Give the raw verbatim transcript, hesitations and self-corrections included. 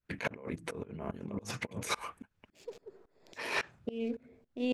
El calor y todo, no, yo no lo soporto. Y, y